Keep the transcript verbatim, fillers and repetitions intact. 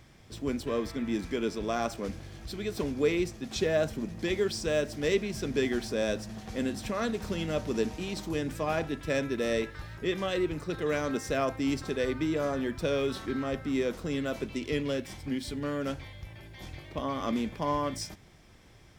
This wind swell is going to be as good as the last one. So we get some waist to chest with bigger sets, maybe some bigger sets, and it's trying to clean up with an east wind five to ten today. It might even click around to southeast today. Be on your toes. It might be uh, cleaning up at the inlets, New Smyrna, Pon- I mean Ponce,